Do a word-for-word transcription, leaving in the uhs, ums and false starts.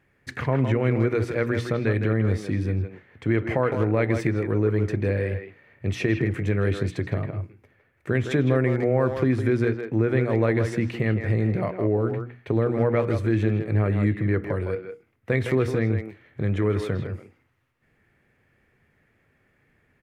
Come join with us every Sunday during this season to be a part of the legacy that we're living today and shaping for generations to come. If you're interested in learning more, please visit living a legacy campaign dot org to learn more about this vision and how you can be a part of it. Thanks for listening and enjoy the sermon.